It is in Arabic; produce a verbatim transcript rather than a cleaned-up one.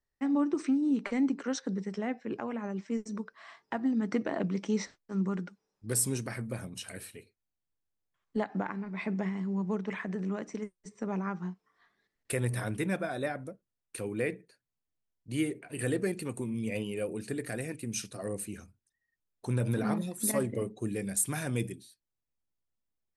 كان برضو في كاندي كراش كانت بتتلعب في الاول على الفيسبوك قبل ما تبقى ابلكيشن برضو. بس مش بحبها، مش عارف ليه. لا بقى انا بحبها، هو برضو لحد دلوقتي لسه بلعبها. كانت عندنا بقى لعبة كاولاد، دي غالبا انت ما كن يعني لو قلت لك عليها انت مش هتعرفيها. كنا امم بنلعبها في لعبة سايبر ايه؟ كلنا، اسمها ميدل.